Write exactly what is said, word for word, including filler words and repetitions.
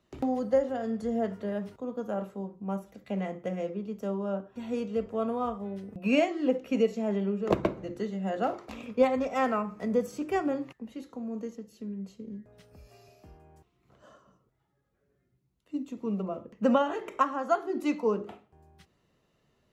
وديجا عندي هاد كلكم كتعرفوا ماسك القناع الذهبي اللي تا هو كيحيد لي بوا نوار وقال لك كي دير شي حاجه للوجه وكي دير حتى شي حاجه. يعني انا عند هادشي كامل مشيت كومونديت هادشي من شي فين تيكون دماغك دماغك اهزر فين تيكون